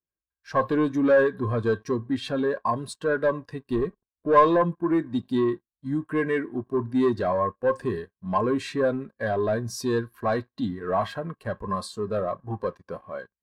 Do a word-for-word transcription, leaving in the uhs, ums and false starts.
সতেরো জুলাই দু হাজার চব্বিশ সালে আমস্টারডাম থেকে কুয়ালালামপুরের দিকে ইউক্রেনের উপর দিয়ে যাওয়ার পথে মালয়েশিয়ান এয়ারলাইন্সের ফ্লাইটটি রাশিয়ান ক্ষেপণাস্ত্র দ্বারা ভূপাতিত হয়।